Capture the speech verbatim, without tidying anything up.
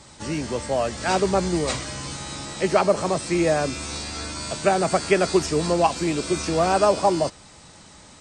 زين قصاي هذا ممنوع. اجوا عبر خمس ايام طلعنا فكينا كل شيء، هم واقفين وكل شيء وهذا وخلص.